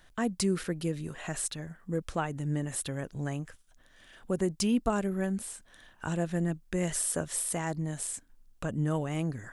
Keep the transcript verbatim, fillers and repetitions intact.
"I do forgive you, Hester," replied the minister at length, with a deep utterance out of an abyss of sadness, but no anger.